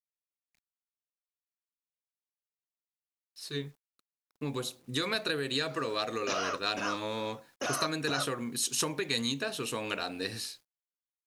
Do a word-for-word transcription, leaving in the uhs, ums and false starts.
Sí. Bueno, pues yo me atrevería a probarlo, la verdad. No. Justamente las hormigas. ¿Son pequeñitas o son grandes?